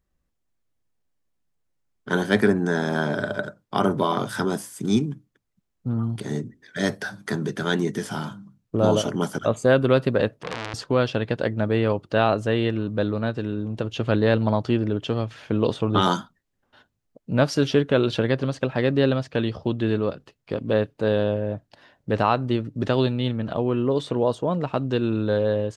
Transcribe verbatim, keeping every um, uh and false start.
انا فاكر ان آه، اربع خمس سنين مم. كانت بقت كان بتمانية تسعة لا لا، اتناشر مثلا. اصل هي دلوقتي بقت مسكوها شركات اجنبيه وبتاع، زي البالونات اللي انت بتشوفها، اللي هي المناطيد اللي بتشوفها في الاقصر دي. اه. نفس الشركه، الشركات اللي ماسكه الحاجات دي هي اللي ماسكه اليخوت دي دلوقتي، ك- بقت آه، بتعدي، بتاخد النيل من اول الاقصر واسوان لحد ال-